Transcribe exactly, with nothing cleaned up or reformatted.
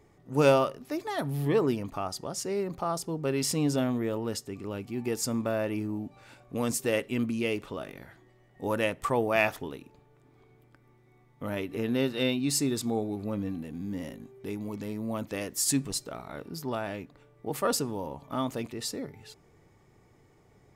Well, they're not really impossible. I say impossible, but it seems unrealistic. Like, you get somebody who wants that N B A player or that pro athlete, right? And it, and you see this more with women than men. They they want that superstar. It's like, well, first of all, I don't think they're serious.